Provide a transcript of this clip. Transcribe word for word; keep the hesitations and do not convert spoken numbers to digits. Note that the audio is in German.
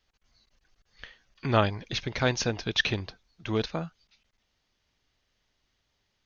Nein, ich bin kein Sandwich-Kind. Du etwa?